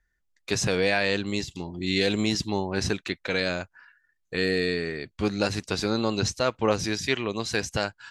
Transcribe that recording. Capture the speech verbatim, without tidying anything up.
que se ve a él mismo y él mismo es el que crea eh, pues la situación en donde está, por así decirlo, no sé, está